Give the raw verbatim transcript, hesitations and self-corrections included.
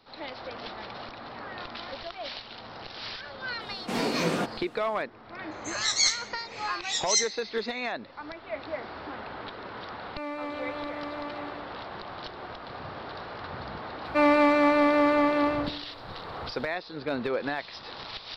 Trying to stay behind. It's okay. Keep going. Hold your sister's hand. I'm right here. Here. Come on. I'll be right here. Sebastian's going to do it next.